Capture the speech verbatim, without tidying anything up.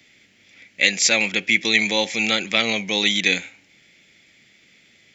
And some of the people involved were not vulnerable either.